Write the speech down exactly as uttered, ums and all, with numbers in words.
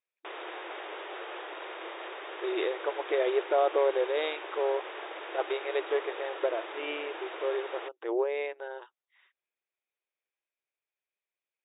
Sí, es como que ahí estaba todo el elenco, también el hecho de que sea en Brasil, la historia es bastante buena.